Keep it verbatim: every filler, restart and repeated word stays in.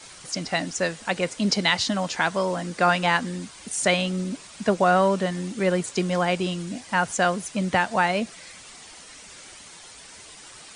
in terms of, I guess, international travel and going out and seeing the world and really stimulating ourselves in that way.